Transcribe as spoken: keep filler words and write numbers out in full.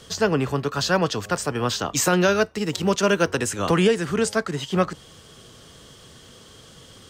シナゴにほんと柏餅をふたつ食べました。胃酸が上がってきて気持ち悪かったですが、とりあえずフルスタックで引きまくって